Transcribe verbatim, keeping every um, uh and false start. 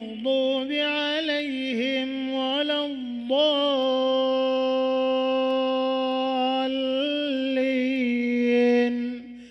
المغضوب عليهم ولا الضالين.